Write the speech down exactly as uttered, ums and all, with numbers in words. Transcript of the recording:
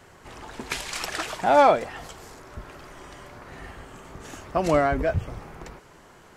Oh yeah. Somewhere I've got some